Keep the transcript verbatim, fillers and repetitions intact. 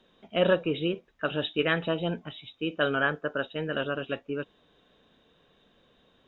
És requisit que els aspirants hagen assistit el noranta per cent de les hores lectives.